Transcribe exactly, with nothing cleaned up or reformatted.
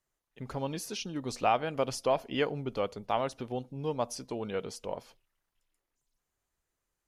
Im kommunistischen Jugoslawien war das Dorf eher unbedeutend, damals bewohnten nur Mazedonier das Dorf.